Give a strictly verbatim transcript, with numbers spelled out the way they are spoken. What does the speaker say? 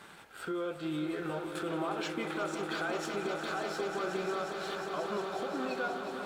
Für die für normale Spielklassen, Kreisliga, Kreisoberliga, auch noch Gruppenliga